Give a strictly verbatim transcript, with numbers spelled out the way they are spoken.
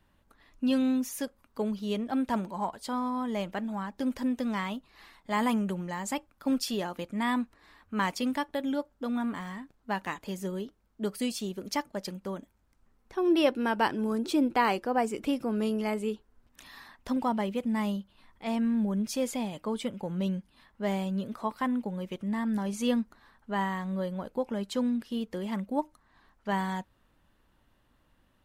Nhưng sự cống hiến âm thầm của họ cho nền văn hóa tương thân tương ái, lá lành đùm lá rách không chỉ ở Việt Nam mà trên các đất nước Đông Nam Á và cả thế giới được duy trì vững chắc và trường tồn. Thông điệp mà bạn muốn truyền tải qua bài dự thi của mình là gì? Thông qua bài viết này, em muốn chia sẻ câu chuyện của mình về những khó khăn của người Việt Nam nói riêng và người ngoại quốc nói chung khi tới Hàn Quốc, và